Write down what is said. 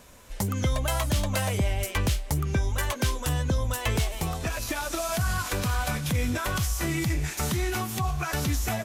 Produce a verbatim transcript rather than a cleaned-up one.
Numa, numa, yeah. Numa, numa, numa, yeah. Pra te adorar, para quem nasci. Se não for pra te ser